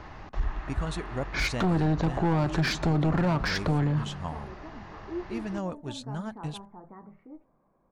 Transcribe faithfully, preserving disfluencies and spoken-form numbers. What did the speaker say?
Что это такое? Ты что, дурак, что ли? Even though it was not as